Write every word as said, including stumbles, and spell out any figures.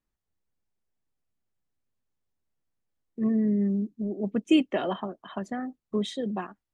嗯，我我不记得了，好好像不是吧。